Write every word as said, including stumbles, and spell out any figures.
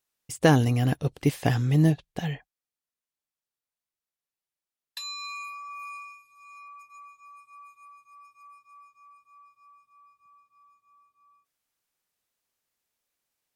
i ställningarna upp till fem minuter.